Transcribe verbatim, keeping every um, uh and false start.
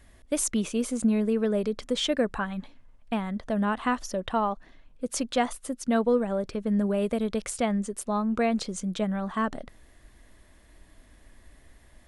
This species is nearly related to the sugar pine, and, though not half so tall, it suggests its noble relative in the way that it extends its long branches in general habit.